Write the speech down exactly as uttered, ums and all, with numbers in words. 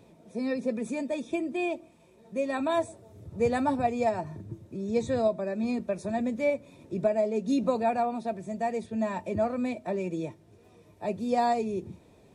Señora Vicepresidenta, hay gente de la más, de la más variada. Y eso para mí personalmente y para el equipo que ahora vamos a presentar es una enorme alegría. Aquí hay